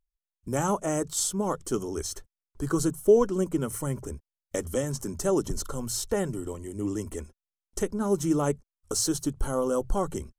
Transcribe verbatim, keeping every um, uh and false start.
Now add SMART to the list, because at Ford Lincoln of Franklin, advanced intelligence comes standard on your new Lincoln. Technology like assisted parallel parking,